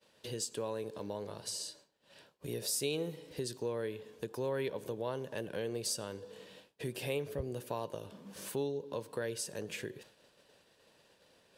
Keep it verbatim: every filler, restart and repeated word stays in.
his dwelling among us. We have seen his glory, the glory of the one and only Son, who came from the Father, full of grace and truth.